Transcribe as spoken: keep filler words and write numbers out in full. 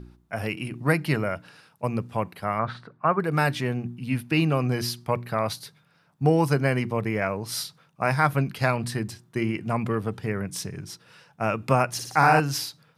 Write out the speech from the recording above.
a regular on the podcast. I would imagine you've been on this podcast more than anybody else. I haven't counted the number of appearances, uh, but as